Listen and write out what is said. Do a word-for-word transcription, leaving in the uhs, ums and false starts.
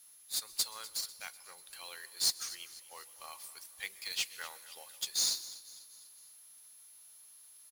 Sometimes the background color is cream or buff with pinkish brown blotches.